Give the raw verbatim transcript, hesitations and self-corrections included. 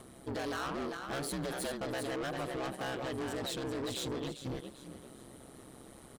dollars. Ensuite de ça, probablement, il va falloir faire des achats de machinerie